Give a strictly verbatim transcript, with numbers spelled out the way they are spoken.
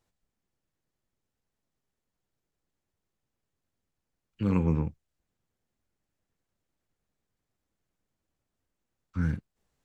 なるほど。はい。